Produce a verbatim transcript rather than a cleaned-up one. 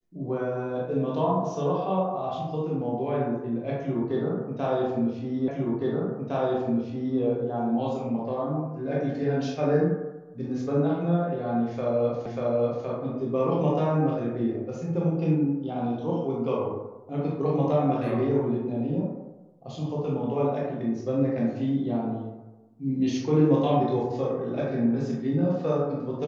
والمطاعم الصراحة عشان خاطر موضوع ال الأكل وكده، أنت عارف إن في أكل وكده، أنت عارف إن في يعني معظم المطاعم الأكل فيها مش حلال بالنسبة لنا إحنا يعني ف ف فكنت باروح مطاعم مغربية، بس أنت ممكن يعني تروح وتجرّب. أنا كنت باروح مطاعم اه. مغربية ولبنانية عشان خاطر موضوع الأكل بالنسبة لنا كان فيه يعني مش كل المطاعم بتوفّر الأكل المناسب لينا، فكنت باضطر